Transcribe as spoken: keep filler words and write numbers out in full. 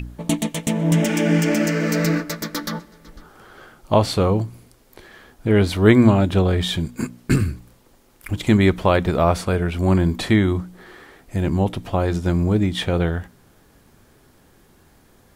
Also, there is ring modulation, which can be applied to the oscillators one and two, and it multiplies them with each other